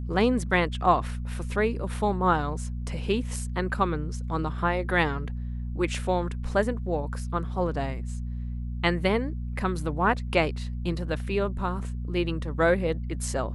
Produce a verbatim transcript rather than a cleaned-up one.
Lanes branch off for three or four miles to heaths and commons on the higher ground, which formed pleasant walks on holidays. And then comes the white gate into the field path leading to Roe Head itself.